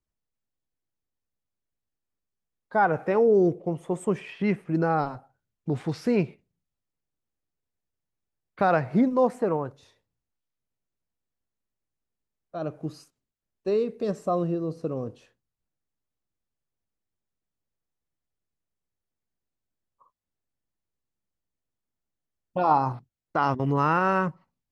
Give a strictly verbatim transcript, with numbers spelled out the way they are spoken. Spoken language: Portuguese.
Cara, tem um, como se fosse um chifre na, no focinho. Cara, rinoceronte. Cara, custei pensar no rinoceronte. Tá, tá, vamos lá.